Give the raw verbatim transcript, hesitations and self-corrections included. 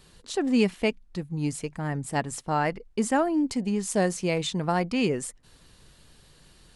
Much of the effect of music, I am satisfied, is owing to the association of ideas.